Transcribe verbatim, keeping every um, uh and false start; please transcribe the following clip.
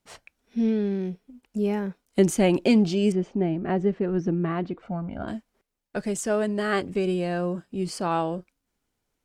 Hmm. Yeah. And saying in Jesus' name as if it was a magic formula. Okay, so in that video, you saw